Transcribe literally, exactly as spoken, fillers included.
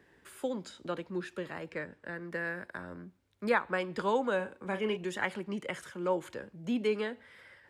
vond dat ik moest bereiken. En de, um, ja, mijn dromen waarin ik dus eigenlijk niet echt geloofde. Die dingen